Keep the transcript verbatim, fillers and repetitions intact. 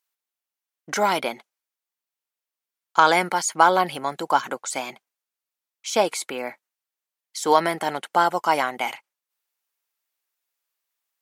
Dryden. Alempas vallanhimon tukahdukseen. Shakespeare. Suomentanut Paavo Kajander.